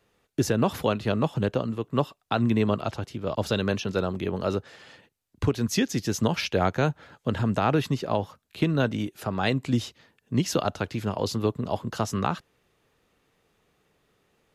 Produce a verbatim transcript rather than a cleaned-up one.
ist er noch freundlicher, noch netter und wirkt noch angenehmer und attraktiver auf seine Menschen in seiner Umgebung. Also potenziert sich das noch stärker und haben dadurch nicht auch Kinder, die vermeintlich nicht so attraktiv nach außen wirken, auch einen krassen Nachteil?